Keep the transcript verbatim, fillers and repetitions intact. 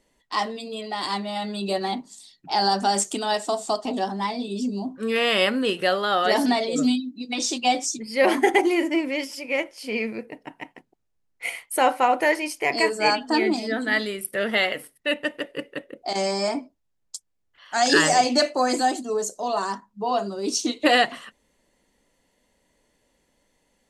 A menina, a minha amiga, né? Ela fala assim que não é fofoca, é jornalismo. É, amiga, Jornalismo lógico. investigativo. Jornalismo investigativo. Só falta a gente ter a carteirinha de Exatamente. jornalista, o resto. É. Aí, Ai. aí depois nós duas, olá, boa noite.